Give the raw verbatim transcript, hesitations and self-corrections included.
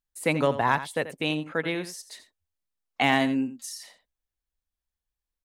single batch that's being produced. And